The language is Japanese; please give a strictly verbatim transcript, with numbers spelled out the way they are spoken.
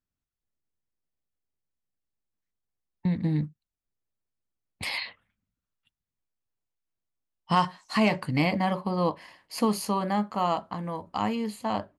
うんうん。あ、早くね。なるほど。そうそう。なんか、あの、ああいうさ、